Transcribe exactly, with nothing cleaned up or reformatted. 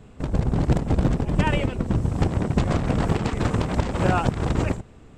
I can't even. Yeah.